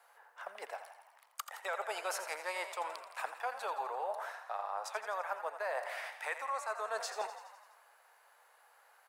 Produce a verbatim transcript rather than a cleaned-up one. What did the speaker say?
합니다. 여러분, 이것은 굉장히 좀 단편적으로 어, 설명을 한 건데, 베드로 사도는 지금